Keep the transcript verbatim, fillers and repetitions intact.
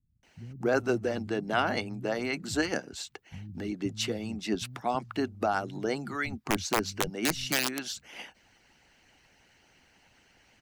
rather than denying they exist. Needed change is prompted by lingering, persistent issues